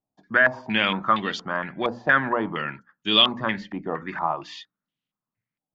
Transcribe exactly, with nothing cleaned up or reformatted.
Best-known congressman was Sam Rayburn, the longtime Speaker of the House.